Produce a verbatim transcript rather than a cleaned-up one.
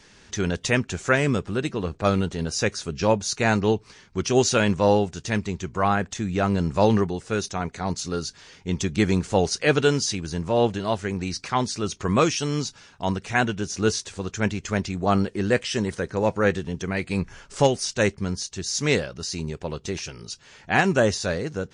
to an attempt to frame a political opponent in a Sex for Jobs scandal, which also involved attempting to bribe two young and vulnerable first-time councillors into giving false evidence. He was involved in offering these councillors promotions on the candidates list for the twenty twenty-one election if they cooperated into making false statements to smear the senior politicians. And they say that